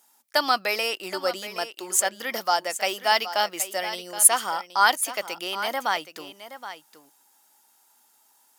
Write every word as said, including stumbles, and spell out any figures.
ಉತ್ತಮ ಬೆಳೆ ಇಳುವರಿ ಮತ್ತು ಸದೃಢವಾದ ಕೈಗಾರಿಕಾ ವಿಸ್ತರಣೆಯೂ ಸಹ ಆರ್ಥಿಕತೆಗೆ ನೆರವಾಯಿತು.